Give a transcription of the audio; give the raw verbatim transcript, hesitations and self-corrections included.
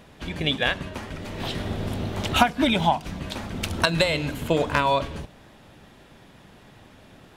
You can eat that. It's really hot. And then for our